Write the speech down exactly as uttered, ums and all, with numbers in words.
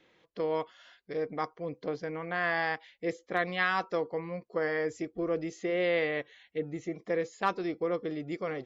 eh, appunto se non è estraniato, comunque sicuro di sé e disinteressato di quello che gli dicono i